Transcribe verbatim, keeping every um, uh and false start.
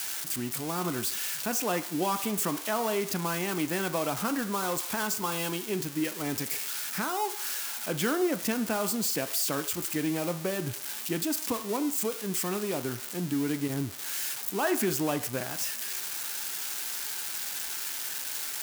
Three kilometers. That's like walking from L A to Miami, then about one hundred miles past Miami into the Atlantic. How? A journey of ten thousand steps starts with getting out of bed. You just put one foot in front of the other and do it again. Life is like that.